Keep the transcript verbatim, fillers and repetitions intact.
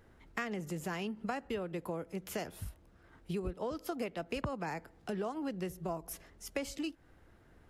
and is designed by Pure Decor itself. You will also get a paper bag along with this box, specially